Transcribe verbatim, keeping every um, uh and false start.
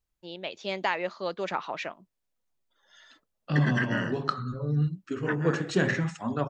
你每天大约喝多少毫升？呃，我可能比如说如果是健身房的